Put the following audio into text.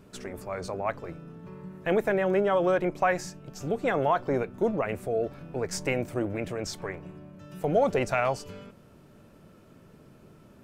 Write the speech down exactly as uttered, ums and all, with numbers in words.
extreme flows are likely. And with an El Niño alert in place, it's looking unlikely that good rainfall will extend through winter and spring. For more details,